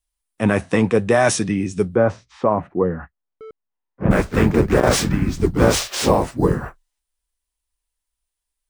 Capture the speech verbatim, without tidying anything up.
And I think Audacity is the best software. And I think Audacity is the best software.